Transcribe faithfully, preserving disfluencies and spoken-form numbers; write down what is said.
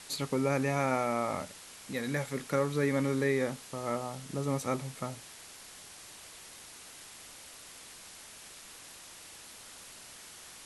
مصر كلها ليها يعني ليها في القرار زي ما انا ليا، فلازم اسالهم فعلا.